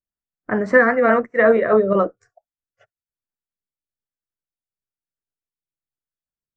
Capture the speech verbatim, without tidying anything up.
أنا عشان عندي معلومات كتير أوي، أوي غلط.